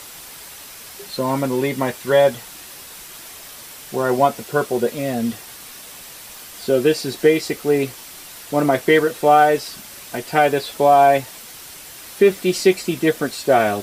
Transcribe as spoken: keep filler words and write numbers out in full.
So I'm going to leave my thread where I want the purple to end. So this is basically one of my favorite flies. I tie this fly fifty, sixty different styles.